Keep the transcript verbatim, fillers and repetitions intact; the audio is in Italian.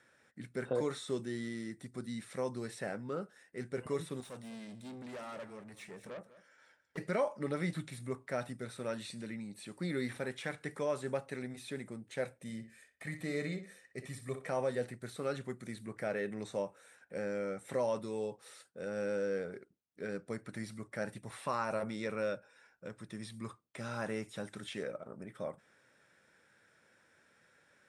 il Eh, percorso di tipo di Frodo e Sam e il mhm. percorso, non so, di Gimli, Aragorn, eccetera. E però non avevi tutti sbloccati i personaggi sin dall'inizio, quindi dovevi fare certe cose, battere le missioni con certi criteri e ti sbloccava gli altri personaggi, poi potevi sbloccare, non lo so, eh, Frodo, eh, eh, poi potevi sbloccare tipo Faramir, eh, potevi sbloccare, che altro c'era, non mi ricordo.